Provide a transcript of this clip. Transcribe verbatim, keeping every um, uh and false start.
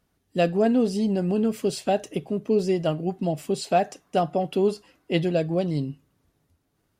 La guanosine monophosphate est composée d'un groupement phosphate, d'un pentose et de la guanine.